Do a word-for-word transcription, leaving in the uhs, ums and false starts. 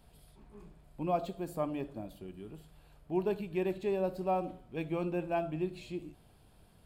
Bunu açık ve samimiyetle söylüyoruz. Buradaki gerekçe yaratılan ve gönderilen bilirkişi